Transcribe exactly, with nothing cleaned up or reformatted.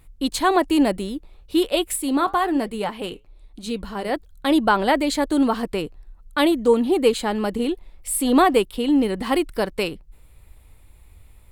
इछामती नदी ही एक सीमापार नदी आहे जी भारत आणि बांगलादेशातून वाहते आणि दोन्ही देशांमधील सीमा देखील निर्धारित करते.